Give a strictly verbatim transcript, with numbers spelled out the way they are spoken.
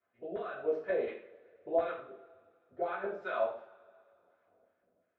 blood was paid. Blood of God himself